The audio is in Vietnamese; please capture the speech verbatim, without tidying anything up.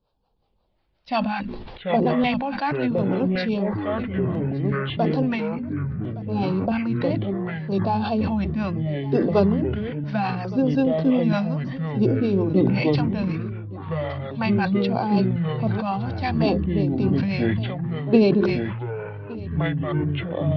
Chào bạn, bạn đang nghe podcast Linh Hồn lúc chiều. Bạn thân mến, ngày ba mươi Tết, người ta hay hồi tưởng, tự vấn và dưng dưng thương nhớ những điều đẹp đẽ trong đời. May mắn cho ai còn có cha mẹ để tìm về, để được May mắn cho ai